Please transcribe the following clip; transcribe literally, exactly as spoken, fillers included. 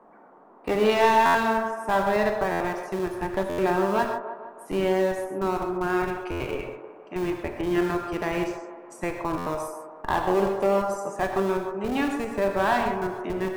Quería saber, para ver si me sacas de la duda, si es normal que, que mi pequeña no quiera irse con los adultos, o sea, con los niños sí se va y no tiene